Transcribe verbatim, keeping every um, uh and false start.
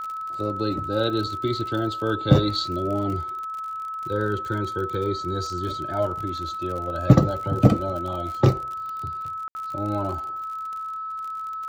Oblique, that is the piece of transfer case, and the one there's transfer case, and this is just an outer piece of steel that I had left over from another knife. So I want to